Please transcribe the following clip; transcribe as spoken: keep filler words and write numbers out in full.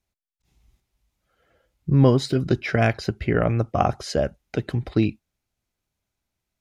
Most of the tracks appear on the box set "The Complete".